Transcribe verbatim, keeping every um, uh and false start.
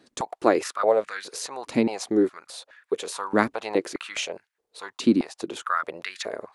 took place by one of those simultaneous movements which are so rapid in execution, so tedious to describe in detail.